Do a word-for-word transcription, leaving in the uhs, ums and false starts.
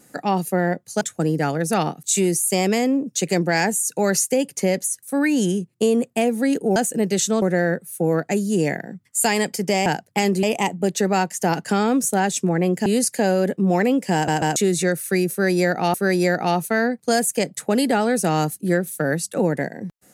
offer plus twenty dollars off. Choose salmon, chicken breasts, or steak tips free in every order, plus an additional order for a year. Sign up today and at butcherbox.com slash morning cup. Use code morning cup. Choose your free for a year off for a year offer, plus get twenty dollars off your first order.